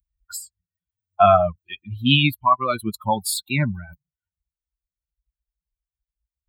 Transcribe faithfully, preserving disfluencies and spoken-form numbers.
Uh, he's popularized what's called scam rap.